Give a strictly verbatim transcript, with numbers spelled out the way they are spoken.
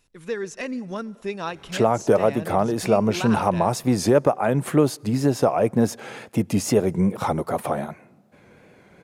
Schlag der radikal-islamischen Hamas. Wie sehr beeinflusst dieses Ereignis die diesjährigen Chanukka-Feiern?